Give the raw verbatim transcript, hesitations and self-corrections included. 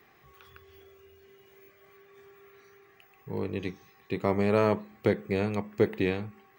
Oh ini di, di kamera backnya ngeback dia.